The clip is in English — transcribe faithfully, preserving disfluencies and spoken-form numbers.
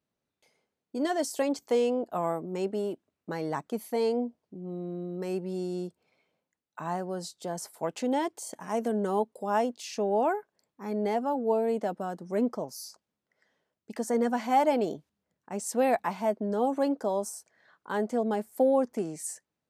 You know, the strange thing, or maybe my lucky thing, mm, maybe I was just fortunate. I don't know, quite sure. I never worried about wrinkles because I never had any. I swear I had no wrinkles until my forties.